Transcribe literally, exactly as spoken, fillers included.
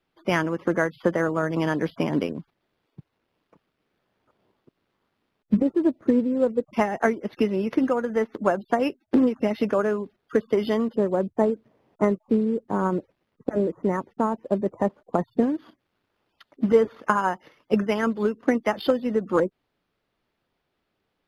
stand with regards to their learning and understanding. This is a preview of the test, or excuse me, you can go to this website. You can actually go to Precision, to their website, and see um, some snapshots of the test questions. This uh, exam blueprint, that shows you the break